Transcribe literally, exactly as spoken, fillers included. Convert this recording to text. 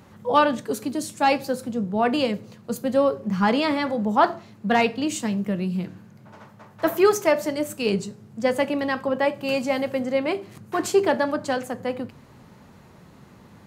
और उसकी जो स्ट्राइप्स है, उसकी जो बॉडी है, उस पर जो धारियाँ हैं वो बहुत ब्राइटली शाइन कर रही हैं। द फ्यू स्टेप्स इन इस केज, जैसा कि मैंने आपको बताया केज यानी पिंजरे में कुछ ही कदम वो चल सकता है, क्योंकि